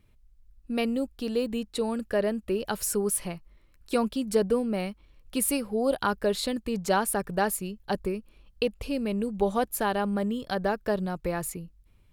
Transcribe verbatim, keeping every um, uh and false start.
ਮੈਨੂੰ ਕਿਲ੍ਹੇ ਦੀ ਚੋਣ ਕਰਨ 'ਤੇ ਅਫ਼ਸੋਸ ਹੈ ਕਿਉਂਕਿ ਜਦੋਂ ਮੈਂ ਕਿਸੇ ਹੋਰ ਆਕਰਸ਼ਣ 'ਤੇ ਜਾ ਸਕਦਾ ਸੀ ਅਤੇ ਇੱਥੇ ਮੈਨੂੰ ਬਹੁਤ ਸਾਰਾ ਮਨੀ ਅਦਾ ਕਰਨਾ ਪਿਆ ਸੀ।